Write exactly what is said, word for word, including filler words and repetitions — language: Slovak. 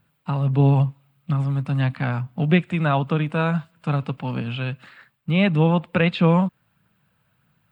alebo nazveme to nejaká objektívna autorita, ktorá to povie, že nie je dôvod, prečo